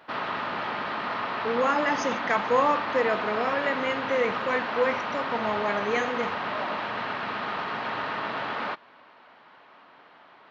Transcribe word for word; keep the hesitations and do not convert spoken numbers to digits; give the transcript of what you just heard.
Wallace escapó, pero probablemente dejó el puesto como guardián de